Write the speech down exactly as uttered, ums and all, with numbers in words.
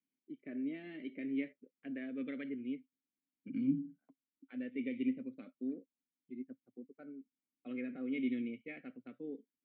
Ikannya ikan hias ada beberapa jenis. Mm-hmm. Ada tiga jenis sapu-sapu. Jadi sapu-sapu itu kan kalau kita tahunya di Indonesia sapu-sapu